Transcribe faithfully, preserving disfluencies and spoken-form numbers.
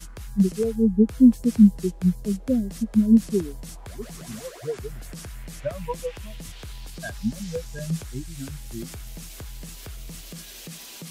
and the global distance fitting systems of Dell Technologies. Download our product at one eight nine eight nine three.